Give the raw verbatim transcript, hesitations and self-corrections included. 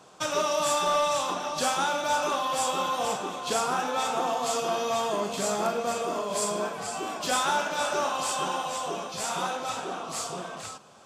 کربلا کربلا کربلا کربلا